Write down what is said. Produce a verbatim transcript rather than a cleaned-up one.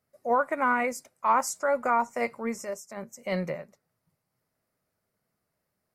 Organized Ostrogothic resistance ended.